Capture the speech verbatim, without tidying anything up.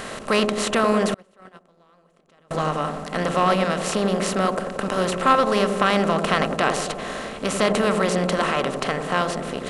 Great stones were thrown up along with the jet of lava, and the volume of seeming smoke, composed probably of fine volcanic dust, is said to have risen to the height of ten thousand feet.